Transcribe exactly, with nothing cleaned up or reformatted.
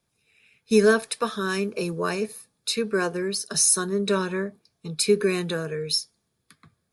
He left behind a wife, two brothers, a son and daughter, and two granddaughters.